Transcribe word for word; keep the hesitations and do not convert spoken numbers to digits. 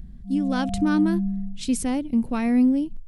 "You loved Mama?" she said inquiringly.